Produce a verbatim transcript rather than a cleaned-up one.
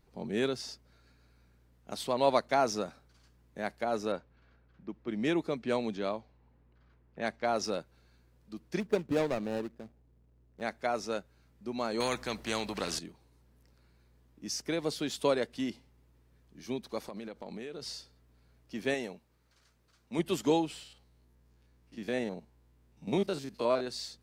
Palmeiras. A sua nova casa é a casa do primeiro campeão mundial, é a casa do tricampeão da América, é a casa do maior campeão do Brasil. Escreva sua história aqui, junto com a família Palmeiras, que venham muitos gols, que venham muitas vitórias